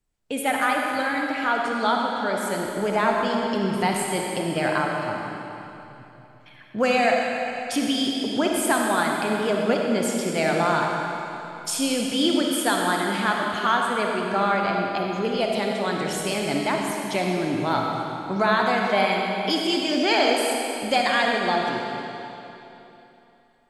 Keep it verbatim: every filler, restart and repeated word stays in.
is that I've learned how to love a person without being invested in their outcome. Where to be with someone and be a witness to their life, to be with someone and have a positive regard and, and really attempt to understand them, that's genuine love. Rather than, if you do this, then I will love you.